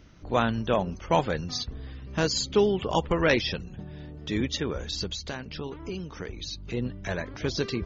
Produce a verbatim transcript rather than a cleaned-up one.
Guangdong Province has stalled operation due to a substantial increase in electricity